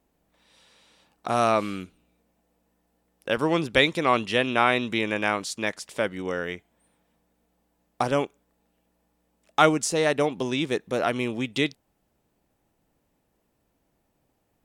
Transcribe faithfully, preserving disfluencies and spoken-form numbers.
Um, everyone's banking on Gen nine being announced next February. I don't, I would say I don't believe it, but I mean, we did